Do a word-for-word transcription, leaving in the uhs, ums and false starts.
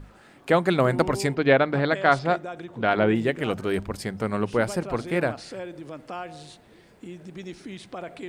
Que aunque el noventa por ciento ya eran desde la casa, da ladilla que el otro diez por ciento no lo puede hacer, porque era